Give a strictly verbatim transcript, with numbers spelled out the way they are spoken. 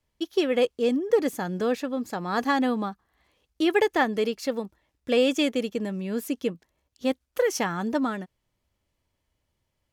എനിക്കിവിടെ എന്തൊരു സന്തോഷവും സമാധാനവുമാ. ഇവിടത്തെ അന്തരീക്ഷവും പ്ലേ ചെയ്തിരിക്കുന്ന മ്യൂസിക്കും എത്ര ശാന്തമാണ്.